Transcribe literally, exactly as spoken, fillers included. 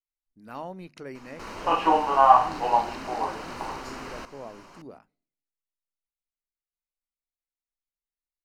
Naomi Kleinek egirako autua.